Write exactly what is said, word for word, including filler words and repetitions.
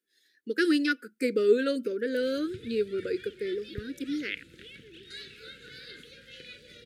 Một cái nguyên nhân cực kỳ bự luôn, trời nó lớn, nhiều người bị cực kỳ luôn. Đó chính là